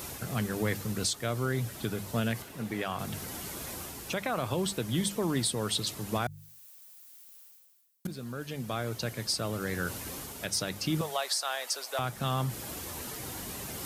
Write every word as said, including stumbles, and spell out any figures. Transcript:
on your way from discovery to the clinic and beyond. Check out a host of useful resources for bio Emerging Biotech Accelerator at cytiva life sciences dot com